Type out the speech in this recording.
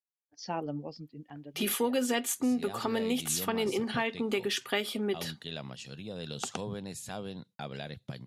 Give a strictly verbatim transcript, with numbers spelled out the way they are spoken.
Die Vorgesetzten bekommen nichts von den Inhalten der Gespräche mit.